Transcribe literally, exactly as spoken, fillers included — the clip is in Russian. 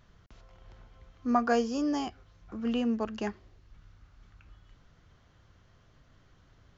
магазины в лимбурге